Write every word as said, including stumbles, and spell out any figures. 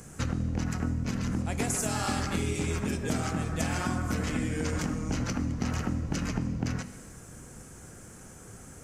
I guess I need to dumb it down for you.